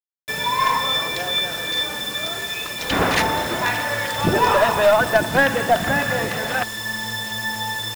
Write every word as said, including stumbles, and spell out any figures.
دبابة دبابة يا شباب.